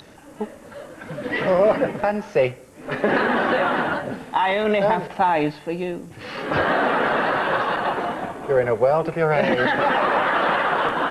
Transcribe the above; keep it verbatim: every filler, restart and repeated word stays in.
Oh, fancy. I only oh. have thighs for you. You're in a world of your own.